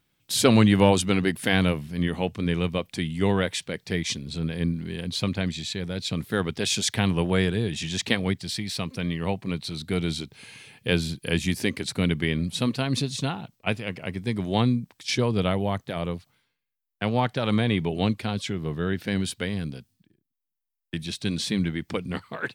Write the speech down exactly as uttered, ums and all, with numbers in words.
someone you've always been a big fan of, and you're hoping they live up to your expectations. And, and and sometimes you say that's unfair, but that's just kind of the way it is. You just can't wait to see something, and you're hoping it's as good as it as as you think it's going to be. And sometimes it's not. I th- I can think of one show that I walked out of. I walked out of many, but one concert of a very famous band that they just didn't seem to be putting their heart